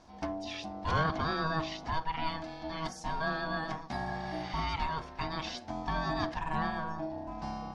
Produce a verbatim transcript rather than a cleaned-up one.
Что было, что бренно слово, веревка ничто не крала.